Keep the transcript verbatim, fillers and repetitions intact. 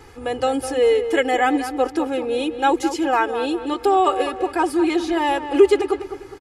będący trenerami sportowymi, nauczycielami, no to pokazuje, że ludzie tego